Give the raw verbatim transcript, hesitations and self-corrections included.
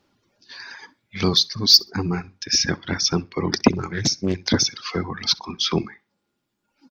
Los dos amantes se abrazan por última vez mientras el fuego los consume.